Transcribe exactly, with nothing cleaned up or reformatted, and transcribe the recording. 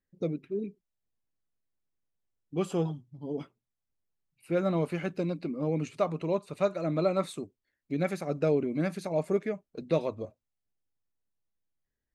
انت بتقول. بص هو هو فعلا هو في حته ان انت هو مش بتاع بطولات، ففجاه لما لقى نفسه بينافس على الدوري وبينافس على افريقيا اتضغط بقى.